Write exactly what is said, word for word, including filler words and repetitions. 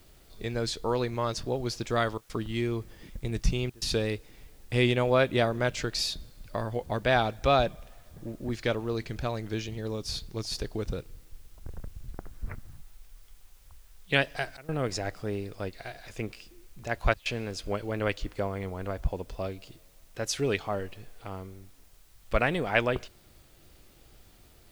in those early months, what was the driver for you in the team to say, hey, you know what? Yeah, our metrics are are bad, but we've got a really compelling vision here. Let's let's stick with it. You know, I, I don't know exactly. Like, I, I think that question is when, when do I keep going and when do I pull the plug? That's really hard. Um, but I knew I liked